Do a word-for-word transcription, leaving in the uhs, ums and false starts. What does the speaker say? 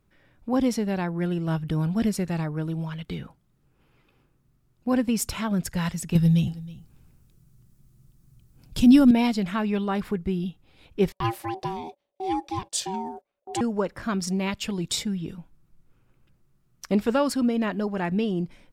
What is it that I really love doing? What is it that I really want to do? What are these talents God has given me? Can you imagine how your life would be if every day you get to do what comes naturally to you? And for those who may not know what I mean,